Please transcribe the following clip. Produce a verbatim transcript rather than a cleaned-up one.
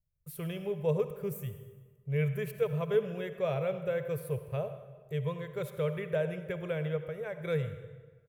ଶୁଣି ମୁଁ ବହୁତ ଖୁସି। ନିର୍ଦ୍ଦିଷ୍ଟ ଭାବେ ମୁଁ ଏକ ଆରାମଦାୟକ ସୋଫା ଏବଂ ଏକ ଷ୍ଟଡି ଡାଇନିଂ ଟେବୁଲ ଆଣିବା ପାଇଁ ଆଗ୍ରହୀ।